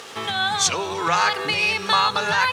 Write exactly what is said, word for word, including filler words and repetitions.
So rock me, mama, like